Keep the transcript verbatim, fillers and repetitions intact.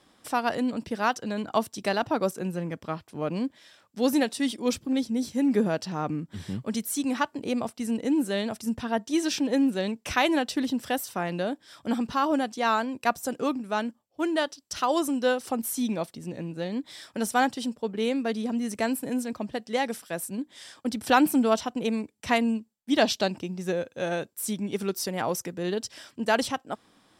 FahrerInnen und PiratInnen auf die Galapagos-Inseln gebracht wurden, wo sie natürlich ursprünglich nicht hingehört haben. Mhm. Und die Ziegen hatten eben auf diesen Inseln, auf diesen paradiesischen Inseln, keine natürlichen Fressfeinde. Und nach ein paar hundert Jahren gab es dann irgendwann Hunderttausende von Ziegen auf diesen Inseln. Und das war natürlich ein Problem, weil die haben diese ganzen Inseln komplett leer gefressen. Und die Pflanzen dort hatten eben keinen Widerstand gegen diese äh, Ziegen evolutionär ausgebildet. Und dadurch hatten auch